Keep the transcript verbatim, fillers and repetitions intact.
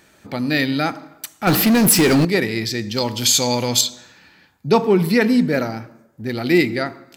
Pannella al finanziere ungherese George Soros. Dopo il via libera della Lega,